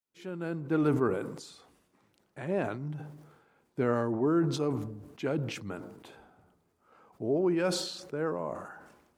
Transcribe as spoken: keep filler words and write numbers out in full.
and deliverance, and there are words of judgment. Oh, yes, there are.